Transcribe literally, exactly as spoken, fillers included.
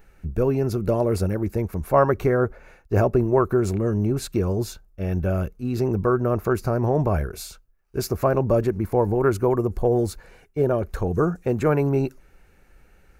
Billions of dollars on everything from pharmacare to helping workers learn new skills and uh, easing the burden on first-time home buyers. This is the final budget before voters go to the polls in October. And joining me